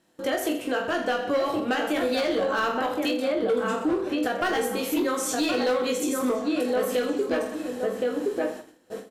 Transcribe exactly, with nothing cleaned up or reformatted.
C'est que tu n'as pas d'apport matériel à apporter, donc du coup, tu n'as pas l'aspect financier et l'investissement. Parce qu'il y a beaucoup de